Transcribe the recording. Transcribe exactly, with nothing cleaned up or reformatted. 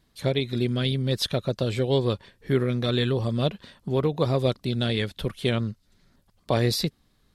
Քարի կլիմայի մեծ կակատաժողովը հյուրընկալելու համար, որը կհավաքնի նաև Թուրքիան։ Պահեսի